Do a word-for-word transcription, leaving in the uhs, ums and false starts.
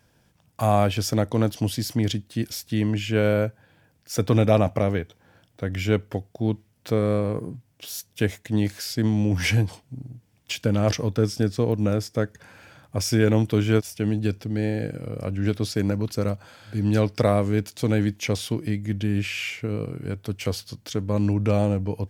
a že se nakonec musí smířit tí, s tím, že se to nedá napravit. Takže pokud z těch knih si může čtenář otec něco odnést, tak asi jenom to, že s těmi dětmi, ať už je to syn nebo dcera, by měl trávit co nejvíc času, i když je to často třeba nuda nebo